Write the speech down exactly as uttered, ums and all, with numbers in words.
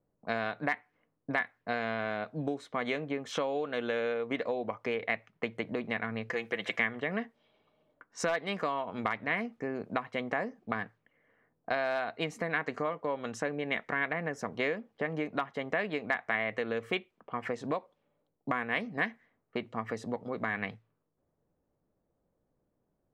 đặt đặt boost mà dương dương show nơi là video bảo kê ad tịch tịch đôi này này khơi bên cam chẳng nè search những có bạch đấy cứ đọc tranh tới bạn instant article của mình sơn miên nẹp ra đấy nơi sọc dưới chẳng dương đọc tranh tới dương đặt tại từ lừa feed vào Facebook bạn ấy nè feed vào Facebook mỗi bạn này